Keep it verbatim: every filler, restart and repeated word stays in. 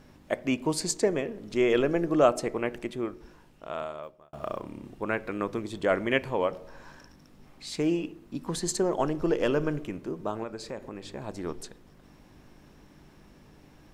একটা ইকোসিস্টেমের যে এলিমেন্টগুলো আছে কোনো একটা কিছুর কোনো একটা নতুন কিছু জার্মিনেট হওয়ার, সেই ইকোসিস্টেমের অনেকগুলো এলিমেন্ট কিন্তু বাংলাদেশে এখন এসে হাজির হচ্ছে।